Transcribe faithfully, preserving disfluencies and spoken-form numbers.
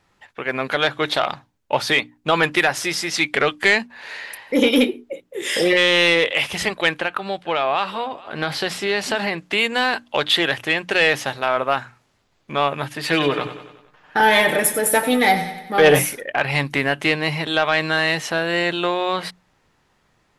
Porque nunca lo he escuchado. O sí. No, mentira, sí, sí, sí, creo que Sí. eh, es que se encuentra como por abajo. No sé si es Argentina o Chile. Estoy entre esas, la verdad. No, no estoy seguro. A ver, respuesta final. Pero es Vamos. que Argentina tiene la vaina esa de los